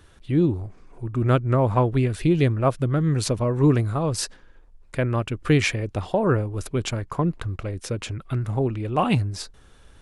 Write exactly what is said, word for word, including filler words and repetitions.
You, who do not know how we of Helium love the members of our ruling house, cannot appreciate the horror with which I contemplate such an unholy alliance.